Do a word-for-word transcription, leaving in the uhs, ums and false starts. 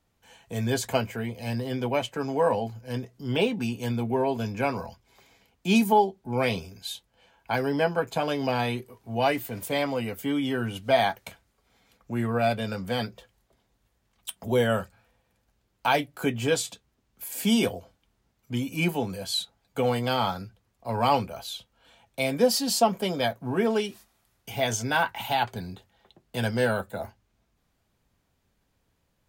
in this country and in the Western world, and maybe in the world in general. Evil reigns. I remember telling my wife and family a few years back, we were at an event where I could just feel the evilness going on around us. And this is something that really has not happened in America